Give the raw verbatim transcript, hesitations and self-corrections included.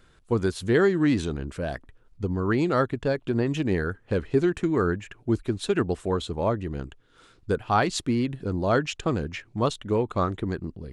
For this very reason, in fact, the marine architect and engineer have hitherto urged, with considerable force of argument, that high speed and large tonnage must go concomitantly.